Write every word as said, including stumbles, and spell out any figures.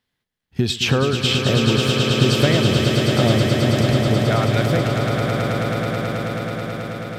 his church and with his family, um, with the people of God. And I think